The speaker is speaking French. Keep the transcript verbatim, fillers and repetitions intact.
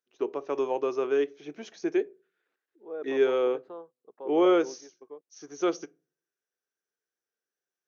tu dois pas faire d'overdose avec, je sais plus ce que c'était. Ouais, et euh... médecin, ouais, c'était ça, c'était